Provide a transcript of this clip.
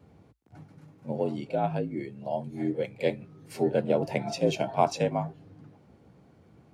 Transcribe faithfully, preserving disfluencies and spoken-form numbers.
我依家喺元朗裕榮徑，附近有停車場泊車嗎